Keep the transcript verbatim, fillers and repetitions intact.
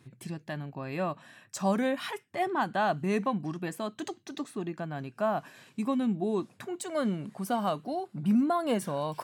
드렸다는 거예요. 절을 할 때마다 매번 무릎에서 뚜둑뚜둑 소리가 나니까 이거는 뭐 통증은 고사하고 민망해서